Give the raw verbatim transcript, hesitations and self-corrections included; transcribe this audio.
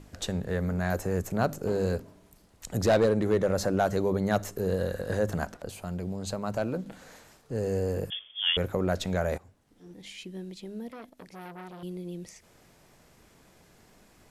ችን የምናያት እህት ናት እግዚአብሔር እንዲሁ የደረሰላት የጎበኛት እህት ናት እሷን ደግሞ እንሰማታለን በርከውላችን ጋር አይሁ እሺ በመጀመሪያ እግዚአብሔር ይህንን ይምስ